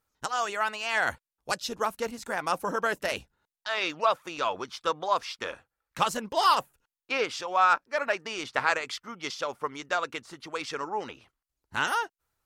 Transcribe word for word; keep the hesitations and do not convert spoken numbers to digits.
Hello, you're on the air. What should Ruff get his grandma for her birthday? Hey, Ruffio, it's the Bluffster. Cousin Bluff! Yeah, so, uh, got an idea as to how to exclude yourself from your delicate situation, Rooney. Huh?